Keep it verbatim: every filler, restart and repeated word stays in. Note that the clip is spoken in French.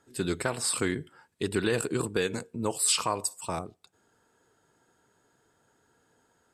de Karlsruhe et de l'aire urbaine Nordschwarzwald.